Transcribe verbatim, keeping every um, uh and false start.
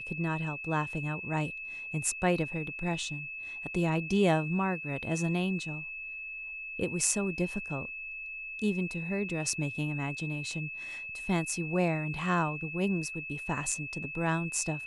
could not help laughing outright, in spite of her depression, at the idea of Margaret as an angel. It was so difficult, even to her dressmaking imagination, to fancy where and how the wings would be fastened to the brown stuff